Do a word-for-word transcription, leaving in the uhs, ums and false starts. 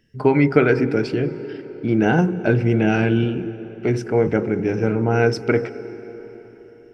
cómico la situación y nada, al final pues como que aprendí a ser más precavido